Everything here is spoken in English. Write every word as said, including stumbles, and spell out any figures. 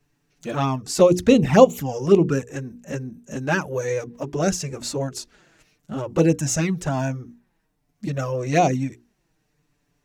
Yeah. Um, so it's been helpful a little bit in, in, in that way, a, a blessing of sorts. Uh, but at the same time, you know, yeah, you